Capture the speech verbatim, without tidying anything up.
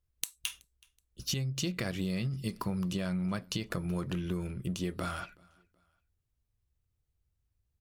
Ceng tye ka ryeny i kom dyang ma tye ka mwodo lum i dye bar.